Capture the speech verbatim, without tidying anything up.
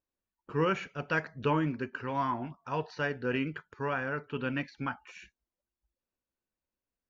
Crush attacked Doink the Clown outside the ring prior to the next match.